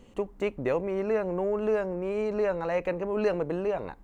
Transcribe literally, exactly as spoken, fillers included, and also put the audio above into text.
จุกจิกเดี๋ยวมีเรื่องนู้นเรื่องนี้เรื่องอะไรกันก็ไม่รู้เรื่องมันเป็นเรื่องอ่ะ